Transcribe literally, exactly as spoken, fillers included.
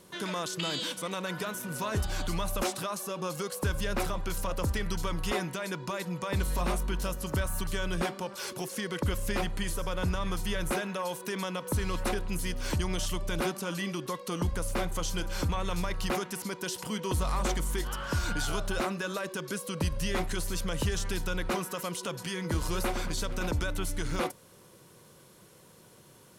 Marsch, nein, sondern einen ganzen Wald. Du machst auf Straße, aber wirkst der wie ein Trampelpfad, auf dem du beim Gehen deine beiden Beine verhaspelt hast. Du wärst so gerne Hip-Hop, Profilbild, Graffiti-Piece, aber dein Name wie ein Sender, auf dem man ab zehn Uhr Titten sieht. Junge, schluck dein Ritalin, du Doktor Lukas Frank Verschnitt. Maler Mikey wird jetzt mit der Sprühdose Arsch gefickt. Ich rüttel an der Leiter, bis du die Dielen küsst. Nicht mal hier steht deine Kunst auf einem stabilen Gerüst. Ich hab deine Battles gehört.